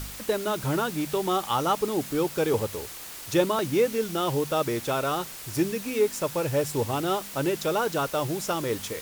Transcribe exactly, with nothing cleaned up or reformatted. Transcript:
તેમના ઘણા ગીતોમાં આલાપનો ઉપયોગ કર્યો હતો, જેમાં યે દિલ ના હોતા બેચારા, જિંદગી એક સફર હૈ સુહાના અને ચલા જાતા હું સામેલ છે.